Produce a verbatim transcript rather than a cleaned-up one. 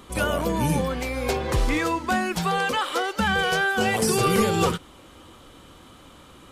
يوم الفرح بارك